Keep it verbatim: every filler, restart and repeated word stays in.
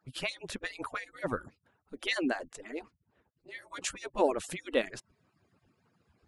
We came to Banquet River again that day, near which we abode a few days.